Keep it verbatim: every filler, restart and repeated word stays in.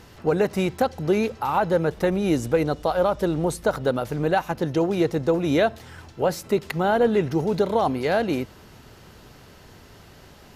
والتي تقضي عدم التمييز بين الطائرات المستخدمة في الملاحة الجوية الدولية، واستكمالا للجهود الرامية